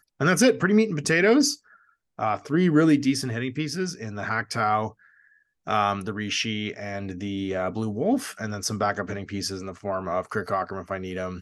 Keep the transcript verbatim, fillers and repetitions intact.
And that's it. Pretty meat and potatoes. Uh, three really decent hitting pieces in the Haktao, um, the Rishi, and the uh, Blue Wolf, and then some backup hitting pieces in the form of Kurt Cockrem if I need him,